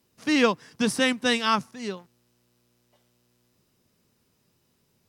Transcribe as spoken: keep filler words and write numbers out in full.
feel the same thing I feel.